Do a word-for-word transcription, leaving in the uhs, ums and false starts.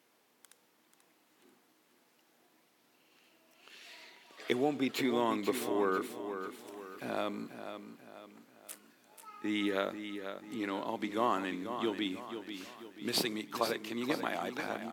It won't be too long before um, the, uh, you know, I'll be gone and you'll be missing me. Claudette, can you get my iPad?